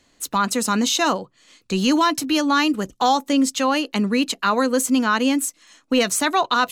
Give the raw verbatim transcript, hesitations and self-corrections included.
Sponsors on the show. Do you want to be aligned with all things joy and reach our listening audience? We have several options